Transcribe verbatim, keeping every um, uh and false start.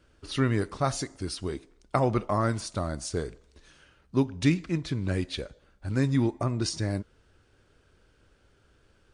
threw me a classic this week. Albert Einstein said, "Look deep into nature, and then you will understand